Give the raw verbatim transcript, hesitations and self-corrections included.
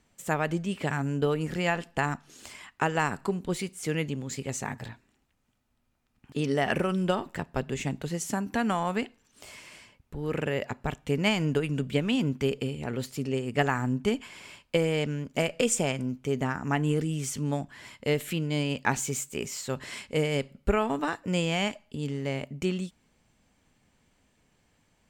stava dedicando in realtà alla composizione di musica sacra. Il rondò K duecentosessantanove, pur appartenendo indubbiamente eh, allo stile galante, eh, è esente da manierismo eh, fine a se stesso. Eh, prova ne è il delicato